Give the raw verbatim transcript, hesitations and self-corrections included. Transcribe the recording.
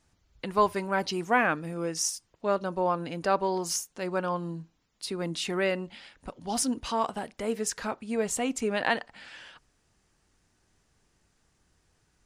involving Rajiv Ram, who was world number one in doubles. They went on to win Turin, but wasn't part of that Davis Cup U S A team. And, and